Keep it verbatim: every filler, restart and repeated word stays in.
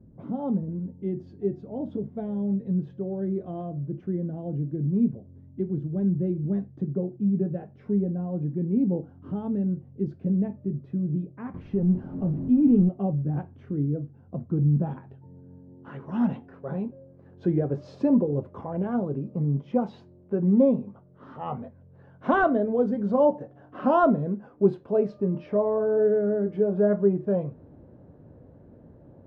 common, it's it's also found in the story of the tree of knowledge of good and evil. It was when they went to go eat of that tree of knowledge of good and evil. Haman is connected to the action of eating of that tree of, of good and bad. Ironic, right? So you have a symbol of carnality in just the name, Haman. Haman was exalted. Haman was placed in charge of everything.